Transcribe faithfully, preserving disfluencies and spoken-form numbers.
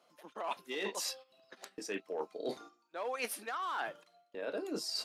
It is a Porple. No, it's not! Yeah, it is.